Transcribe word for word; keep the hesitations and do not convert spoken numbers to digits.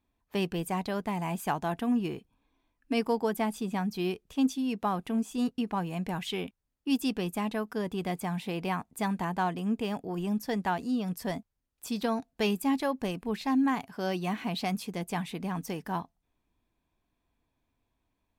为北加州带来小到中雨。美国国家气象局天气预报中心预报员表示，预计北加州各地的降水量将达到 零点五英寸到一英寸，其中北加州北部山脉和沿海山区的降水量最高。